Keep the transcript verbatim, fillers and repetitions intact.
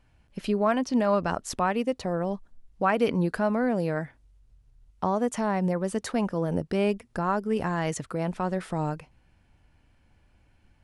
If you wanted to know about Spotty the Turtle, why didn't you come earlier? All the time there was a twinkle in the big, goggly eyes of Grandfather Frog.